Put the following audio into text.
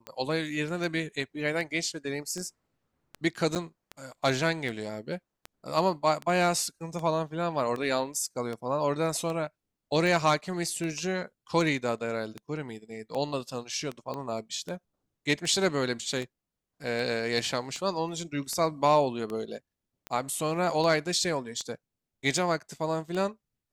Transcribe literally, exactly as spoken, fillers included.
Olay yerine de bir F B I'den genç ve deneyimsiz bir kadın e, ajan geliyor abi. Ama ba- bayağı sıkıntı falan filan var. Orada yalnız kalıyor falan. Oradan sonra oraya hakim ve sürücü Corey'di adı herhalde. Corey miydi neydi? Onunla da tanışıyordu falan abi işte. Geçmişte de böyle bir şey e, yaşanmış falan. Onun için duygusal bir bağ oluyor böyle. Abi sonra olayda şey oluyor işte. Gece vakti falan filan